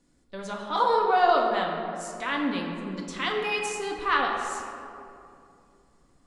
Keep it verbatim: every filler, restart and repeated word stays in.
There was a whole row of them, standing from the town gates to the palace.